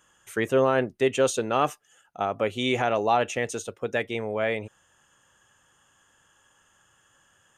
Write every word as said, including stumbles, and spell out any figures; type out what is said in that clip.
free throw line, did just enough, uh, but he had a lot of chances to put that game away. And he